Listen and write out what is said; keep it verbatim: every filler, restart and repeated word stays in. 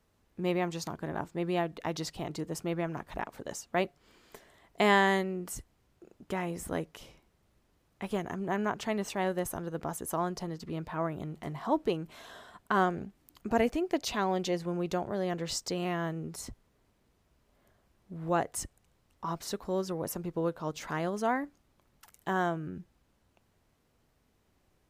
maybe I'm just not good enough. Maybe I, I just can't do this. Maybe I'm not cut out for this, right? And guys, like, again, I'm I'm not trying to throw this under the bus. It's all intended to be empowering and, and helping. Um, but I think the challenge is when we don't really understand what obstacles or what some people would call trials are. Um,